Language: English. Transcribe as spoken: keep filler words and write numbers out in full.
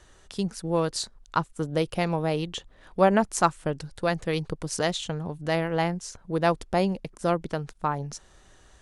King's wards, after they came of age, were not suffered to enter into possession of their lands without paying exorbitant fines.